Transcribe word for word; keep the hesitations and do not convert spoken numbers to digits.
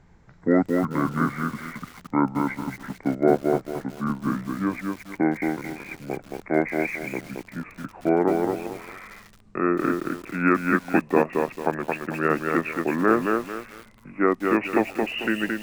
και γιατί ο στόχος είναι